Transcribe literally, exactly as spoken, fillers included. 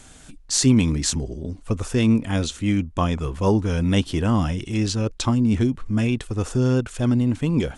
seemingly small, for the thing, as viewed by the vulgar naked eye, is a tiny hoop made for the third feminine finger.